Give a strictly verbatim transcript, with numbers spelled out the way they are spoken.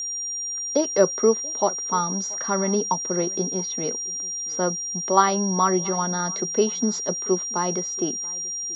Eight approved pot farms currently operate in Israel, supplying marijuana to patients approved by the state.